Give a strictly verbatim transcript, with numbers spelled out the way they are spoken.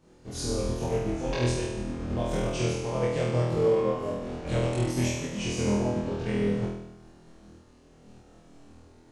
să fac din fond, este la fel aceeași supărare, chiar dacă, chiar dacă există și critici, este normal după trei